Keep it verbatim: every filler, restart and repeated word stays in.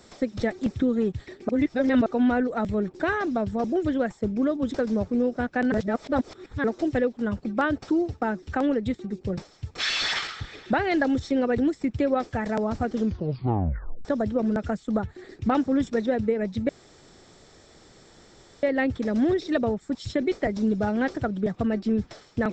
sekja ituri buli pemnya makamalu avolka bavwa bumbu jwa sebulo buji ka makunyo ka kana da fuba ala kumpele kuna kubantu ba kangula jisu bikol bangenda mushinga baji musite wa karawa fatu jumpo to bajiba munaka suba bampulushi bajiba be bajibe lanki la munshi la bafuchi shabita jini bangata kabdibia kwa majini na